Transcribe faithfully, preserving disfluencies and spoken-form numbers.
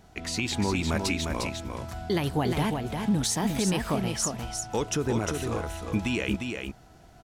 Sexismo y machismo. La igualdad, La igualdad nos hace, nos hace mejores. mejores. ocho de marzo, día y día.